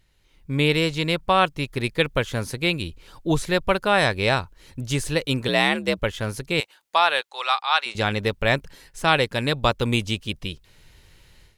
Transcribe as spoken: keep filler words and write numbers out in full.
मेरे जनेहे भारती क्रिकट प्रशंसकें गी उसलै भड़काया गेआ जिसलै इंग्लैंड दे प्रशंसकें भारत कोला हारी जाने दे परैंत्त साढ़े कन्नै बदतमीजी कीती।